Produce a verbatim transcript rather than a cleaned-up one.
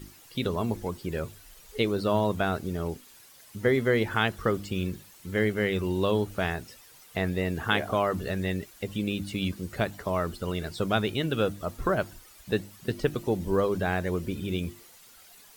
keto, long before keto, it was all about, you know, very, very high protein, very, very low fat, and then high yeah. carbs, and then if you need to, you can cut carbs to lean out. So by the end of a, a prep, the, the typical bro dieter would be eating